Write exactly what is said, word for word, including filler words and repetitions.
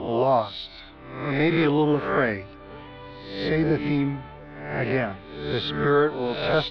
lost, or maybe a little afraid, say the theme again. The Spirit will test